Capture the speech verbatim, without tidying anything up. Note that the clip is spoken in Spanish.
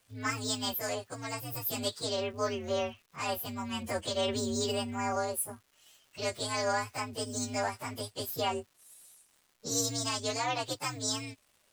Más bien eso, es como la sensación de querer volver a ese momento, querer vivir de nuevo eso. Creo que es algo bastante lindo, bastante especial. Y mira, yo la verdad que también